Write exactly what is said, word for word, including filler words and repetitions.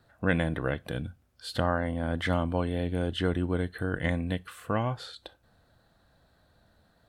written and directed, starring uh, John Boyega, Jodie Whittaker, and Nick Frost.